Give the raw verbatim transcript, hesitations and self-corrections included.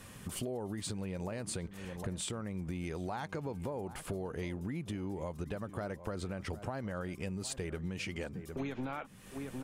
floor recently in Lansing concerning the lack of a vote for a redo of the Democratic presidential primary in the state of Michigan. We have not, we have not